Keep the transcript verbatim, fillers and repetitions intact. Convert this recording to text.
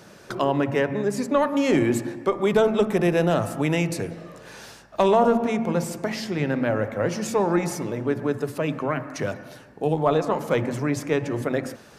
Armageddon. This is not news, but we don't look at it enough. We need to. A lot of people, especially in America, as you saw recently with, with the fake rapture, or, well, it's not fake, it's rescheduled for next